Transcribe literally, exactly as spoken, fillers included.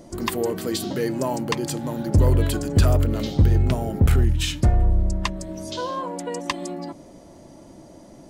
Looking for a place to belong, but it's a lonely road up to the top, and I'm a bit long. Preach.